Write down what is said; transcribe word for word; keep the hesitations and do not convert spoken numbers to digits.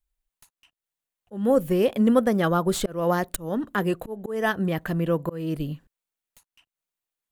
Ũmũthĩ nĩ mũthenya wa gũciarwo wa Tom agĩkũngũĩra mĩaka mĩrongo ĩrĩ.